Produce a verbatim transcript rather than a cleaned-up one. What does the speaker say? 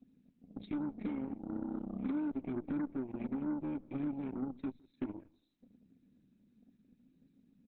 sino que no el cantante rebelde baila muchas escenas.